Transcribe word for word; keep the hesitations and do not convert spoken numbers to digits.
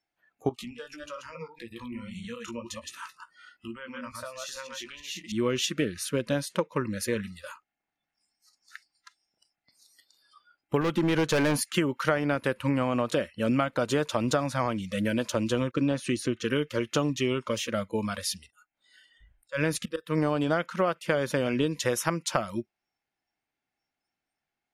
고 김대중 전 한국 대통령에 이어 두 번째입니다. 노벨문 학상 시상식은 이월 십일 스웨덴 스톡홀름에서 열립니다. 볼로디미르 젤렌스키 우크라이나 대통령은 어제 연말까지의 전장 상황이 내년에 전쟁을 끝낼 수 있을지를 결정지을 것이라고 말했습니다. 젤렌스키 대통령은 이날 크로아티아에서 열린 제삼 차